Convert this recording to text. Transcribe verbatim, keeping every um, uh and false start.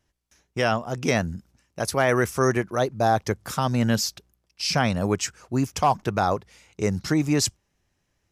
Yeah, again, that's why I referred it right back to communist China, which we've talked about in previous